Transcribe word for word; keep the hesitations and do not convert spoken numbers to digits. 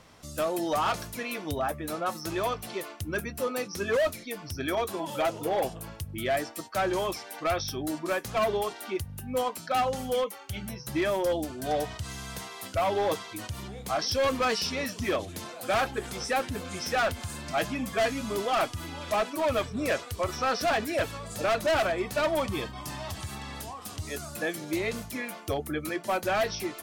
Да лап-три в Лапино на взлетке, на бетонной взлетке взлету готов. Я из-под колес прошу убрать колодки, но колодки не сделал лов. Колодки. А что он вообще сделал? Карта пятьдесят на пятьдесят, один галимый лак, патронов нет, форсажа нет, радара и того нет. Это вентиль топливной подачи,